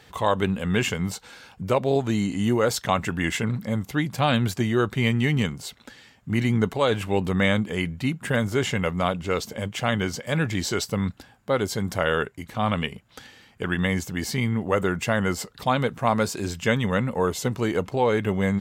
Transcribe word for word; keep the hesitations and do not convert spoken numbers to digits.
carbon emissions, double the U S contribution, and three times the European Union's. Meeting the pledge will demand a deep transition of not just China's energy system, but its entire economy. It remains to be seen whether China's climate promise is genuine or simply a ploy to win